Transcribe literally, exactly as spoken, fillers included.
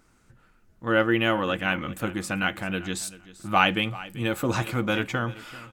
wherever, you know, where like I'm, I'm focused on not kind of just vibing, you know, for lack of a better term.